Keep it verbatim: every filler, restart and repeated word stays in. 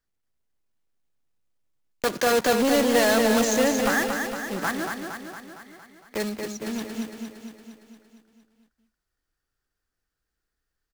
طب طب طب مين الممثلة اللي معاه؟ اللي معاها؟ كانت اسمها